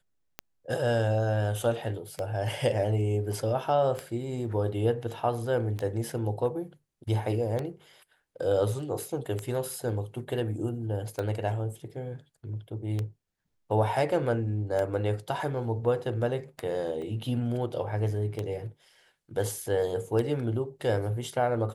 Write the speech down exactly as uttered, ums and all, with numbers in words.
آه سؤال حلو الصراحة. يعني بصراحة في بلديات بتحذر من تدنيس المقابر، دي حقيقة يعني. آه أظن أصلا كان في نص مكتوب كده بيقول، استنى كده أحاول أفتكر كان مكتوب إيه. هو حاجة من من يقتحم مقبرة الملك آه يجيب موت أو حاجة زي كده يعني. بس آه في وادي الملوك آه مفيش لعنة